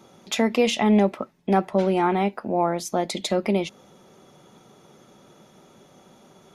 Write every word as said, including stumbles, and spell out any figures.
The Turkish and Napoleonic Wars led to token issues.